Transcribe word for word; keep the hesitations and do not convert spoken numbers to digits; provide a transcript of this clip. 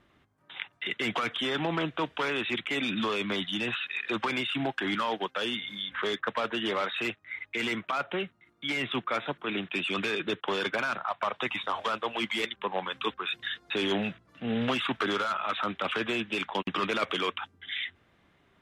En cualquier momento puede decir que lo de Medellín es, es buenísimo, que vino a Bogotá y, y fue capaz de llevarse el empate y en su casa pues la intención de, de poder ganar, aparte de que está jugando muy bien y por momentos pues se vio un, muy superior a, a Santa Fe desde el control de la pelota.